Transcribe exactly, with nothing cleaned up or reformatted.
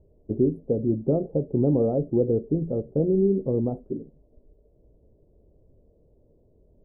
It is that you don't have to memorize whether things are feminine or masculine.